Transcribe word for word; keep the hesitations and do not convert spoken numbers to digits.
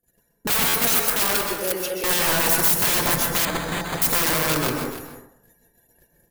National College of Engineering has a state